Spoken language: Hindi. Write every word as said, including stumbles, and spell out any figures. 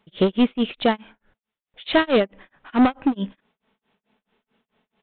यही सीख जाए। शायद हम अपनी